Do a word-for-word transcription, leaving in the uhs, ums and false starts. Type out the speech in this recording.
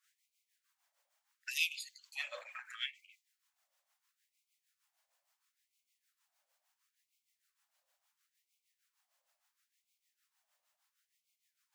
Sí, sí, te entiendo completamente.